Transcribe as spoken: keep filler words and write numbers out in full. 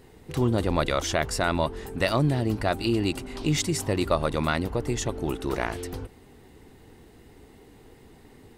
Túl nagy a magyarság száma, de annál inkább élik és tisztelik a hagyományokat és a kultúrát.